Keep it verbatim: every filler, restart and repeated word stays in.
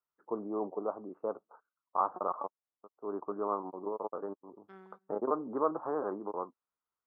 كل يوم كل واحد يشير عشرة خمستاشر ستوري كل يوم عن الموضوع، وبعدين إمم. يعني دي برضه دي برضه حاجة غريبة برضه.